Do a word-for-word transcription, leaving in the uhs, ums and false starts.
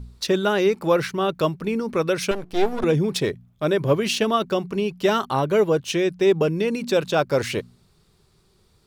છેલ્લાં એક વર્ષમાં કંપનીનું પ્રદર્શન કેવું રહ્યું છે અને ભવિષ્યમાં કંપની ક્યાં આગળ વધશે તે બંનેની ચર્ચા કરશે.